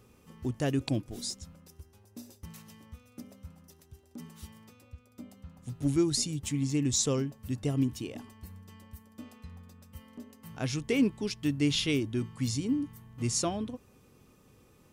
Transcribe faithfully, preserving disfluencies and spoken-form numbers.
au tas de compost. Vous pouvez aussi utiliser le sol de termitière. Ajoutez une couche de déchets de cuisine, des cendres